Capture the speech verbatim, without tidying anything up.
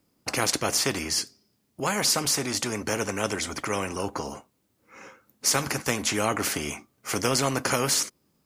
Podcast about cities. Why are some cities doing better than others with growing local? Some can thank geography. For those on the coast,